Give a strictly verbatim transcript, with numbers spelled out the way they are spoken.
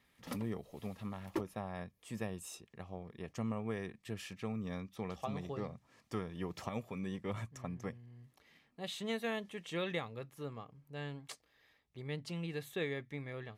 团队有活动，他们还会再聚在一起，然后也专门为这十周年做了这么一个对有团魂的一个团队。嗯，那十年虽然就只有两个字嘛，但里面经历的岁月并没有两